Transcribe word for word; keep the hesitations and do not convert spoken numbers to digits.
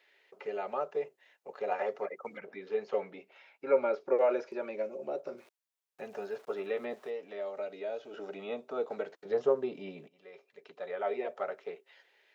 que la mate o que la deje por ahí convertirse en zombie. Y lo más probable es que ella me diga, no, mátame. Entonces posiblemente le ahorraría su sufrimiento de convertirse en zombie y, y le, le quitaría la vida para que